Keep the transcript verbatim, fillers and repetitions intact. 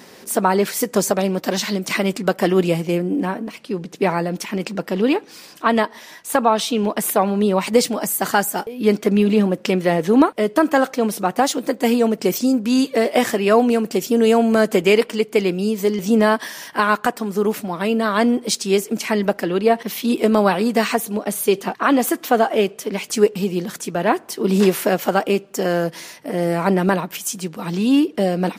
سبعة آلاف وستة وسبعين مترشح لامتحانات البكالوريا، هذا نحكيه بالطبيعة على امتحانات البكالوريا. عنا سبعة وعشرين مؤسسة عمومية وإحدى عشرة مؤسسة خاصة ينتميوا لهم التلامذة هذوما. تنطلق يوم سبعة عشر وتنتهي يوم ثلاثين بآخر يوم يوم ثلاثين ويوم تدارك للتلاميذ الذين أعاقتهم ظروف معينة عن اجتياز امتحان البكالوريا في مواعيدها حسب مؤسساتها. عنا ست فضاءات لاحتواء هذه الاختبارات، واللي هي فضاءات عنا ملعب في سيدي بوعلي، ملعب